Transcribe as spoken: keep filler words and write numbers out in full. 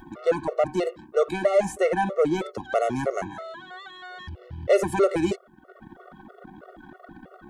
Quiero compartir lo que era este gran proyecto para mi hermana. Eso fue lo que dijo.